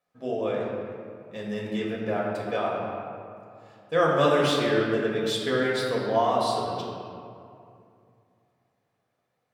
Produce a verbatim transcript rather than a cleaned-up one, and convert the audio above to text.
boy and then give him back to God. There are mothers here that have experienced the loss of a child.